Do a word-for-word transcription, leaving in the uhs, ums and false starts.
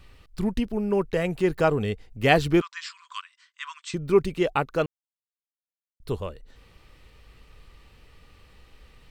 ত্রুটিপূর্ণ ট্যাঙ্কের কারণে গ্যাস বেরোতে শুরু করে এবং ছিদ্রটিকে আটকানোর সময় ব্যর্থ হয়।